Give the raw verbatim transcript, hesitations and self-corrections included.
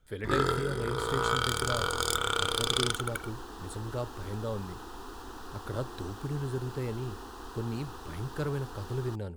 Philadelphia రైలు station దగ్గర భద్రత గురించి నాకు నిజంగా భయంగా ఉంది. అక్కడ దోపిడీలు జరుగుతాయని కొన్ని భయంకరమైన కథలు విన్నాను.